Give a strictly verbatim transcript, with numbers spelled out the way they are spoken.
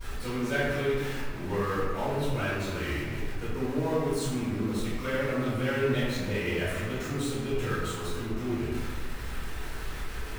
So exactly were all his plans laid that the war with Sweden was declared on the very next day after the truce of the Turks was concluded.